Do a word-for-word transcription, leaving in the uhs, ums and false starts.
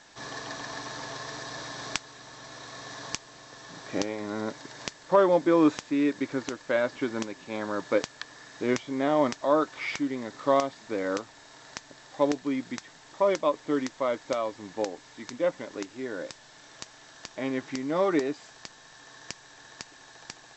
Okay, uh, probably won't be able to see it because they're faster than the camera, but there's now an arc shooting across there, probably be probably about thirty-five thousand volts. You can definitely hear it. And if you notice,